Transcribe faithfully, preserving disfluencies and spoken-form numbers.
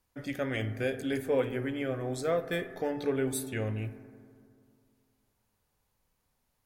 Anticamente le foglie venivano usate contro le ustioni.